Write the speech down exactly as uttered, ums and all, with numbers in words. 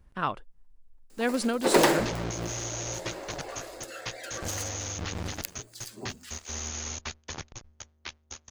Out. There was no disorder.